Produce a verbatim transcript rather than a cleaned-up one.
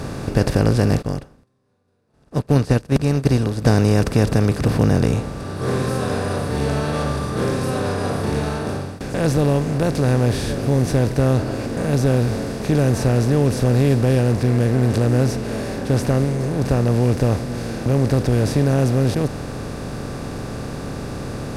lépett fel a zenekar. A koncert végén Grillus Dánielt kértem mikrofon elé. Ezzel a betlehemes koncerttel ezerkilencszáznyolcvanhétben jelentünk meg, mint lemez, és aztán utána volt a bemutatója a színházban, és ott